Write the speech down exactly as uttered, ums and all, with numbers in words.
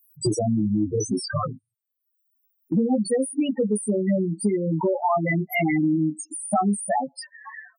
designing new business cards. We have just made the decision to go all in and sunset